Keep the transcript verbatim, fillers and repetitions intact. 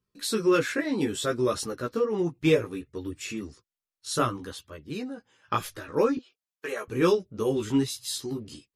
к соглашению, согласно которому первый получил сан господина, а второй приобрел должность слуги.